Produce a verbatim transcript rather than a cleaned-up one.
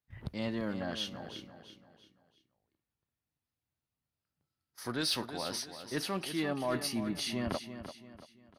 and internationally. For this request, it's from K M R T V channel.